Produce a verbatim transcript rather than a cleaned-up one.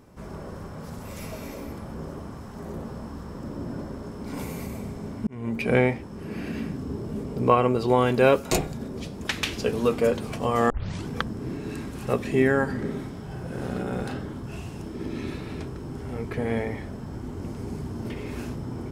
Okay, the bottom is lined up. Let's take a look at our up here. Uh, okay.